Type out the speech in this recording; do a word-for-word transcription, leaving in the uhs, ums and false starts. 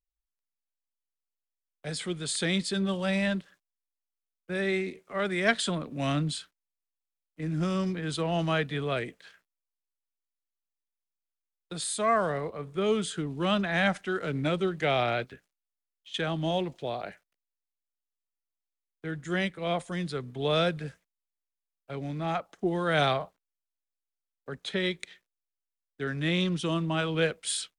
As for the saints in the land, they are the excellent ones, in whom is all my delight. The sorrow of those who run after another god shall multiply. Their drink offerings of blood I will not pour out, or take their names on my lips.